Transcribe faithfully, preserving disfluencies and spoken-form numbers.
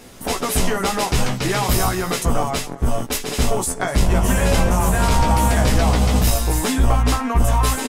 Fuck the scared or not. Yeah, yeah, yeah, metal dog. Post, hey, yeah. Hey, yeah. Real bad man, not talk.